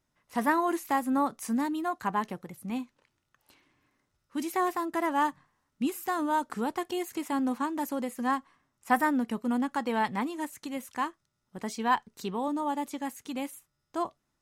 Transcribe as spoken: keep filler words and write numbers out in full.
サザンオールスターズの津波のカバー曲ですね。藤沢さんからは、ミスさんは桑田佳祐さんのファンだそうですが、サザンの曲の中では何が好きですか？私は希望の轍が好きですと